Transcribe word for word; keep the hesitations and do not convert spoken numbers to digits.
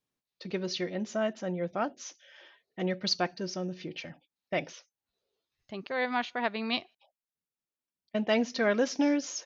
to give us your insights and your thoughts and your perspectives on the future. Thanks. Thank you very much for having me. And thanks to our listeners.